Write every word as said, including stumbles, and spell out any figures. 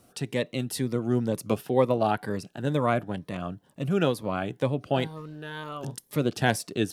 to get into the room that's before the lockers, and then the ride went down. And who knows why? The whole point oh, no. for the test is